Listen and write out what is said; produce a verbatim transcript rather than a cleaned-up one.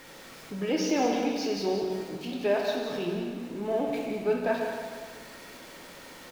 Blessé en début de saison, Wilver Souvrine manque une bonne partie.